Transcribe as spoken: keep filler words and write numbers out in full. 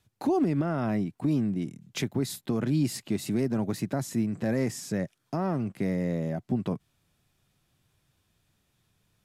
Come mai quindi c'è questo rischio e si vedono questi tassi di interesse anche appunto